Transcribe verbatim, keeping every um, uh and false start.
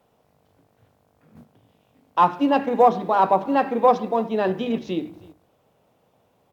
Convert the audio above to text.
Αυτήν ακριβώς, λοιπόν, από αυτήν ακριβώς λοιπόν την αντίληψη